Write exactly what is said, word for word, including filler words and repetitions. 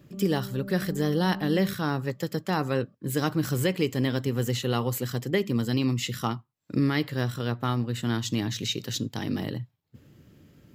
הייתי לך ולוקח את זה עליך וטטטה, אבל זה רק מחזק לי את הנרטיב הזה של להרוס לך את הדייטים, אז אני ממשיכה. מה יקרה אחרי הפעם הראשונה, השנייה, השלישית, השנתיים האלה?